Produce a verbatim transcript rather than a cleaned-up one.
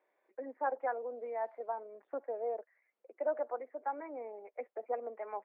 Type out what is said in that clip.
pensar que algún día che van suceder. Creo que por iso tamén é especialmente mo